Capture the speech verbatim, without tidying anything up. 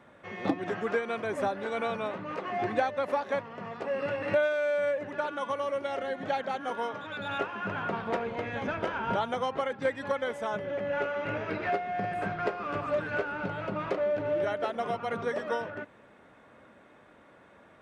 lamb ji guddee na ndeysaan ñu nga noonu Ibou Ndiaye koy fàqet eh Ibou daan na ko loolu leer na Ibou Ndiaye daan na ko daan na ko pare jéggi ko ndeysaan Ibou Ndiaye daan na ko pare jéggi ko